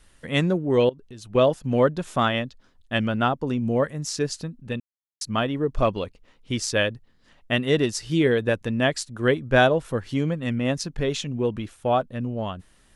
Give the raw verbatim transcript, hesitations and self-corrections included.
In the world is wealth more defiant and monopoly more insistent than its mighty republic, he said, and it is here that the next great battle for human emancipation will be fought and won.